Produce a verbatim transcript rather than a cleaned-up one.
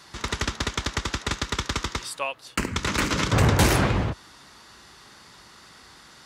He stopped.